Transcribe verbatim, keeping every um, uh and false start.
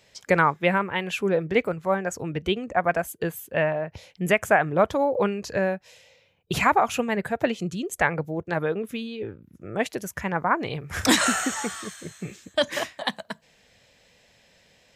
Genau, wir haben eine Schule im Blick und wollen das unbedingt, aber das ist äh, ein Sechser im Lotto und äh, ich habe auch schon meine körperlichen Dienste angeboten, aber irgendwie möchte das keiner wahrnehmen.